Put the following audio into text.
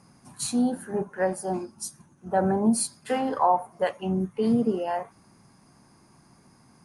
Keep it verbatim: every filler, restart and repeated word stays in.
Chief represents the Ministry of the Interior.